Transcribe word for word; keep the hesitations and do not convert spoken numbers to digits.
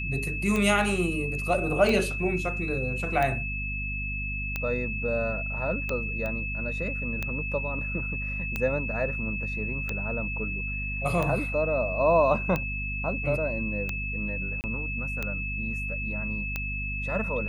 بتديهم يعني بتغ- بتغير شكلهم بشكل بشكل عام. طيب آه، هل تز... يعني انا شايف ان الهنود طبعا زي ما انت عارف منتشرين في العالم كله. اه. هل ترى اه هل ترى ان ان الهنود مثلا يست... يعني مش عارف اقول